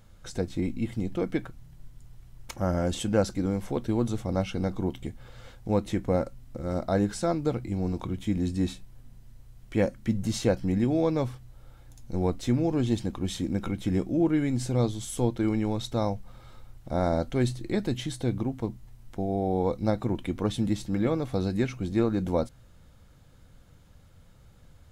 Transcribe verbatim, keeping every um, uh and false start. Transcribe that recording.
Кстати, ихний топик. А, сюда скидываем фото и отзыв о нашей накрутке. Вот, типа, Александр, ему накрутили здесь пятьдесят миллионов. Вот, Тимуру здесь накрути, накрутили уровень, сразу сотый у него стал. А, то есть, это чистая группа по накрутке. Просим десять миллионов, а задержку сделали двадцать.